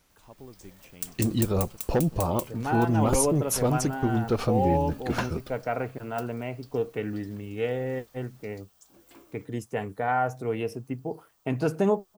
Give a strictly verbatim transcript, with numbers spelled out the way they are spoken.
In ihrer Pampa wurden Masken zwanzig berühmter Familien geführt. Música acá regional de México, que Luis Miguel, que, que Cristian Castro y ese tipo. Entonces tengo